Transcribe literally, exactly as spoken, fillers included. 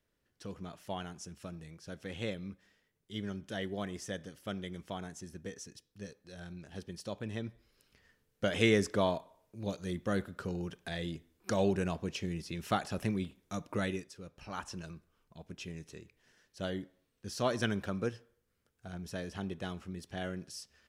talking about finance and funding. So for him, even on day one, he said that funding and finance is the bits that's, that um, has been stopping him. But he has got what the broker called a golden opportunity. In fact, I think we upgrade it to a platinum opportunity. So the site is unencumbered. Um, so it was handed down from his parents.